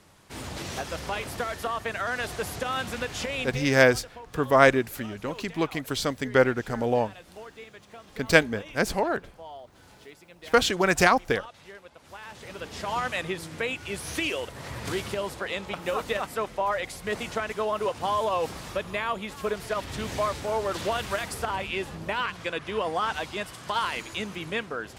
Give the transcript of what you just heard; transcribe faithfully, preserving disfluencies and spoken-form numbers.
As the fight starts off in earnest, the stuns and the chain that he has provided for you. Don't keep looking for something better to come along. Contentment. That's hard, especially when it's out there. Into the charm, and his fate is sealed. Three kills for Envy, no death so far. Xmithie trying to go onto Apollo, but now he's put himself too far forward. One Rek'Sai is not going to do a lot against five Envy members.